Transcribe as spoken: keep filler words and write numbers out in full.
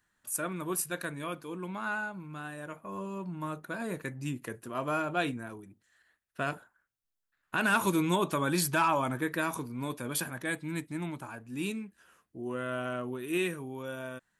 سلام النابلسي ده كان يقعد يقول له ماما يا روح امك، هي كانت دي كانت تبقى بقى باينه قوي دي. فانا هاخد النقطه، ماليش دعوه، انا كده كده هاخد النقطه يا باشا، احنا كده اتنين اتنين ومتعادلين. و... وايه